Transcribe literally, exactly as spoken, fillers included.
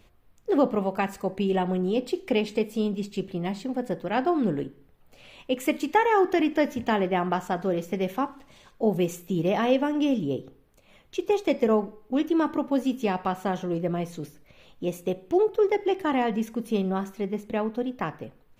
Nu vă provocați copiii la mânie, ci creșteți-i în disciplina și învățătura Domnului. Exercitarea autorității tale de ambasador este, de fapt, o vestire a Evangheliei. Citește, te rog, ultima propoziție a pasajului de mai sus. Este punctul de plecare al discuției noastre despre autoritate.